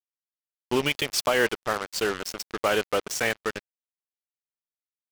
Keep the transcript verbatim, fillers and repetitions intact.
Bloomington's fire department service is provided by the San Bernardino